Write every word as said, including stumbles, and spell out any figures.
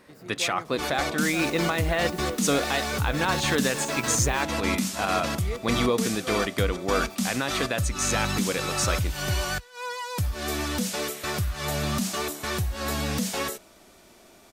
the chocolate factory in my head. So I, I'm not sure that's exactly, uh, when you open the door to go to work, I'm not sure that's exactly what it looks like.